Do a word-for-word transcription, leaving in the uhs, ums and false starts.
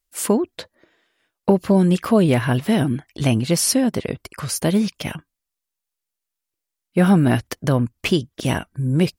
fot och på Nicoya-halvön längre söderut i Costa Rica. Jag har mött de pigga, mycket